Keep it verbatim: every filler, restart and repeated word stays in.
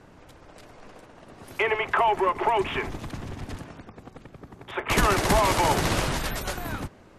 Enemy Cobra approaching. Securing Bravo.